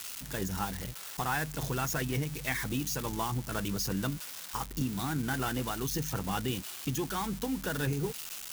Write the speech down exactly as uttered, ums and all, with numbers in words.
का इजहार है। और आयत का खुलासा यह है कि ए हबीब सल्लल्लाहु अलैहि वसल्लम, आप ईमान न लाने वालों से फरमा दें कि जो काम तुम कर रहे हो